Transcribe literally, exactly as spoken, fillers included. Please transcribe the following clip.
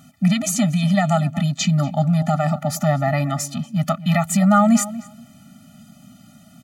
Kde by ste vyhľadali príčinu odmietavého postoja verejnosti? Je to iracionálny